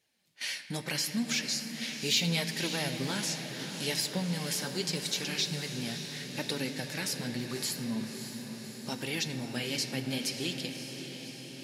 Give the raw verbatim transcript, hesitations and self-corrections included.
Но проснувшись, еще не открывая глаз, я вспомнила события вчерашнего дня, которые как раз могли быть сном. По-прежнему, боясь поднять веки,